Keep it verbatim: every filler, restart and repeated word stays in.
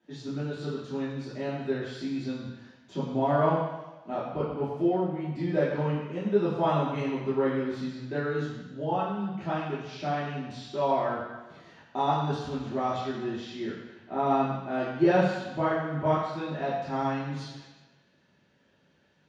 face the Minnesota Twins and their season tomorrow. Uh, but before we do that, going into the final game of the regular season, there is one kind of shining star on this Twins roster this year. Um, uh, yes, Byron Buxton at times